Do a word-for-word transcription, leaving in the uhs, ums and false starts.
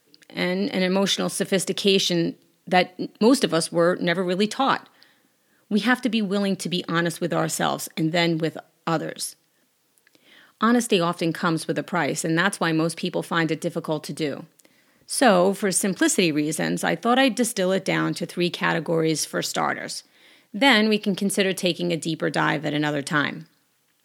and an emotional sophistication that most of us were never really taught. We have to be willing to be honest with ourselves and then with others. Honesty often comes with a price, and that's why most people find it difficult to do. So, for simplicity reasons, I thought I'd distill it down to three categories for starters. Then we can consider taking a deeper dive at another time.